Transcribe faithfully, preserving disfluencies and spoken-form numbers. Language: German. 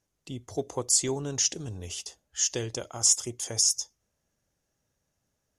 Die Proportionen stimmen nicht, stellte Astrid fest.